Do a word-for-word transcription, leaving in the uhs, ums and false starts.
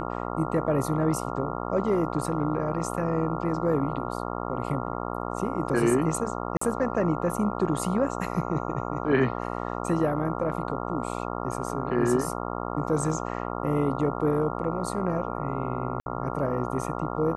y te aparece un avisito, oye, tu celular está en riesgo de virus, por ejemplo. ¿Sí? Entonces, sí. Esas, esas ventanitas intrusivas sí. se llaman tráfico push. Esas, okay. esas, entonces, eh, yo puedo promocionar eh, a través de ese tipo de